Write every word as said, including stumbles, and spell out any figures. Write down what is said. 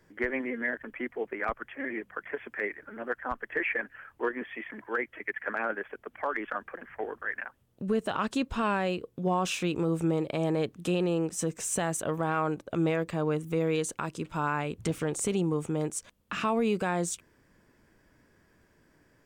giving the American people the opportunity to participate in another competition, we're going to see some great tickets come out of this that the parties aren't putting forward right now. With the Occupy Wall Street movement and it gaining success around America with various Occupy different city movements, how are you guys